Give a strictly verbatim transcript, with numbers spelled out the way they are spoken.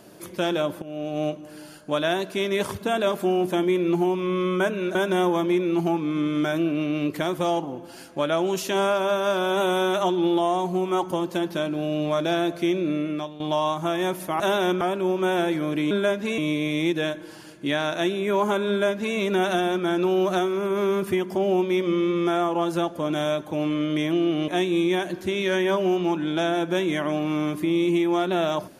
اختلفوا ولكن اختلفوا فمنهم من آمن ومنهم من كفر ولو شاء الله ما اقتتلوا ولكن الله يفعل ما يريد. يا أيها الذين آمنوا أنفقوا مما رزقناكم من أن يأتي يوم لا بيع فيه ولا